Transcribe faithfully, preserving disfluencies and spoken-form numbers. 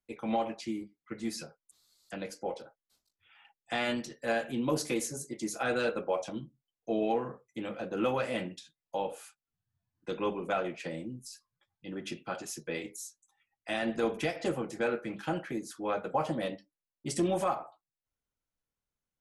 a commodity producer, an exporter. And uh, in most cases, it is either at the bottom or, you know, at the lower end of the global value chains in which it participates. And the objective of developing countries who are at the bottom end is to move up.